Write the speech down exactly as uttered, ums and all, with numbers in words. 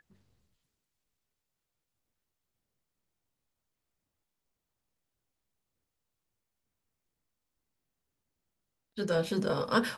是的，是的啊，